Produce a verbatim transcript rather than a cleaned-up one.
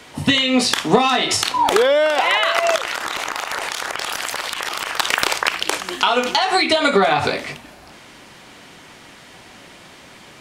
things right. Yeah. Yeah. Out of every demographic,